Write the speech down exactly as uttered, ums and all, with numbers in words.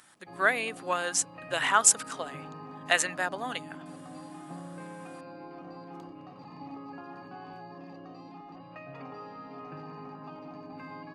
The grave was the house of clay, as in Babylonia.